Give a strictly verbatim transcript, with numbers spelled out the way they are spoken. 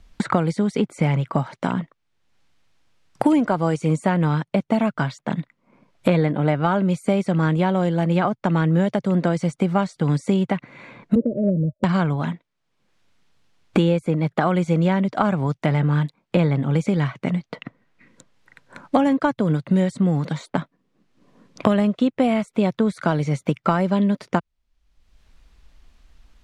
Uskollisuus itseäni kohtaan. Kuinka voisin sanoa, että rakastan, ellen ole valmis seisomaan jaloillani ja ottamaan myötätuntoisesti vastuun siitä, mitä elämästä haluan. Tiesin, että olisin jäänyt arvuuttelemaan, ellen olisi lähtenyt. Olen katunut myös muutosta. Olen kipeästi ja tuskallisesti kaivannut ta-